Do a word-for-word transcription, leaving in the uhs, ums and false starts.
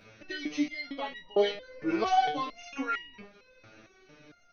Do to you, buddy boy, live on screen.